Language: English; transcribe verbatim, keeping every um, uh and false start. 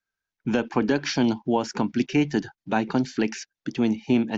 The production was complicated by conflicts between him and